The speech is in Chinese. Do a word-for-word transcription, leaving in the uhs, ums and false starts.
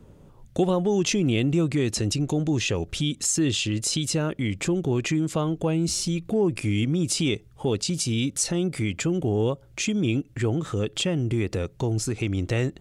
国防部去年六月曾经公布首批四十七家与中国军方关系过于密切或积极参与中国军民融合战略的公司黑名单，